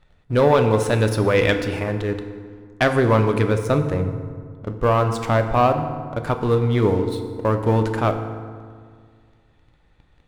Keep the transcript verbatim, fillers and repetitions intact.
No one will send us away empty-handed. Everyone will give us something. A bronze tripod, a couple of mules, or a gold cup.